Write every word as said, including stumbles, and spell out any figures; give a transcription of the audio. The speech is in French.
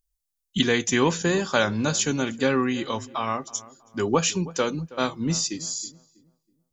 Il a été offert à la National Gallery of Art de Washington par Mrs.